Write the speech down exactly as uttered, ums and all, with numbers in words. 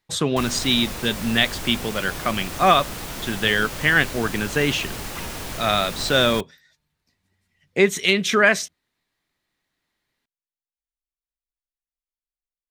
also want to see the next people that are coming up to their parent organization. Uh, so it's interesting.